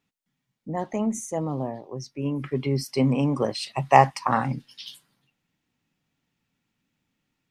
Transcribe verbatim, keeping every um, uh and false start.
Nothing similar was being produced in English at that time.